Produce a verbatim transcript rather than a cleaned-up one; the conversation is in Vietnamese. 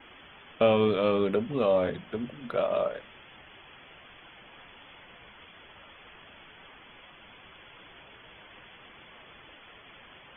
Ừ, ừ, đúng rồi, đúng rồi.